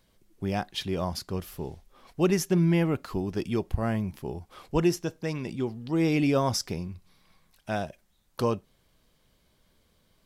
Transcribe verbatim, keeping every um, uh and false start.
we actually ask God for? What is the miracle that you're praying for? What is the thing that you're really asking uh, God